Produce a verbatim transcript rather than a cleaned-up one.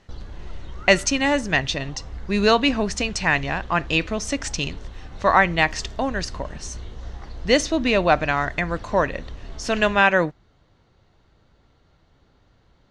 As Tina has mentioned, we will be hosting Tanya on April sixteenth for our next owner's course. This will be a webinar and recorded, so no matter